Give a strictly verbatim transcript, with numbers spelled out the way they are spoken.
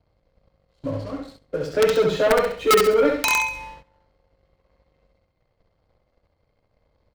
Nice, nice. Let's taste on, shall we? Cheers, everybody.